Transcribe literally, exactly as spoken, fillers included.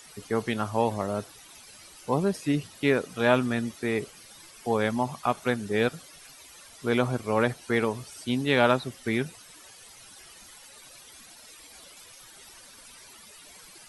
¿Qué opinas vos, verdad? ¿Vos decís que realmente podemos aprender de los errores pero sin llegar a sufrir?